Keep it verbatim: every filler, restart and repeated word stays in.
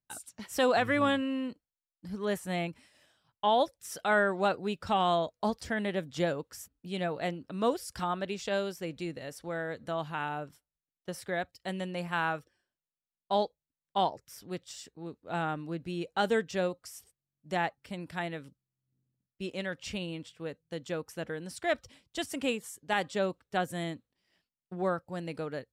So everyone listening, alts are what we call alternative jokes, you know, and most comedy shows, they do this where they'll have the script and then they have alt alts, which um, would be other jokes that can kind of be interchanged with the jokes that are in the script, just in case that joke doesn't work when they go to